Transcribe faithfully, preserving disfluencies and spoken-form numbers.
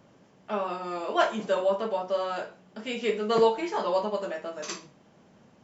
uh what if the water bottle okay okay the the location of the water bottle matters I think